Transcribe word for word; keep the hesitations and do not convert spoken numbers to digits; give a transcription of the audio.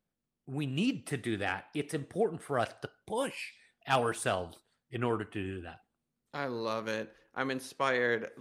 we need to do that. It's important for us to push ourselves in order to do that. I love it. I'm inspired.